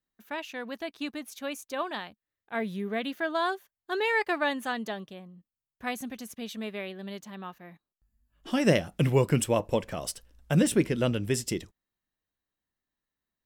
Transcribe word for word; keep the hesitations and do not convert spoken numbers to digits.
Fresher with a Cupid's Choice donut. Are you ready for love? America runs on Dunkin'. Price and participation may vary. Limited time offer. Hi there, and welcome to our podcast. And this week at London Visited,